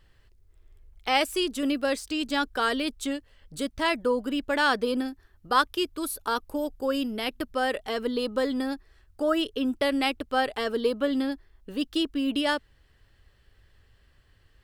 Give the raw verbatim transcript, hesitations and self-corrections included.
ऐसी university जां college च जित्थै डोगरी पढ़ा दे न बाकी तुस आक्खो कोई नैट्ट पर ऐवेलेबल न कोई इंटरनैट्ट पर ऐवेलेबल न विकीपीडिया